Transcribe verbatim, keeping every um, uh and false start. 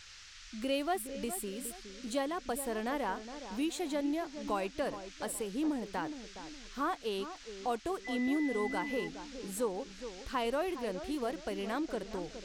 Graves disease, ज्याला पसरणारा विषजन्य goitre असेही म्हणतात, हा एक ऑटोइम्यून रोग आहे जो थायरॉईड ग्रंथीवर परिणाम करतो.